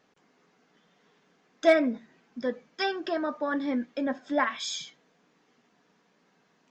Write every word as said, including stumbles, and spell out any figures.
Then the thing came upon him in a flash.